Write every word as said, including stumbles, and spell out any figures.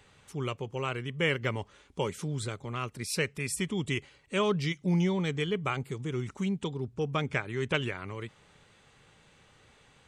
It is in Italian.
Fu la Popolare di Bergamo, poi fusa con altri sette istituti e oggi Unione delle Banche, ovvero il quinto gruppo bancario italiano.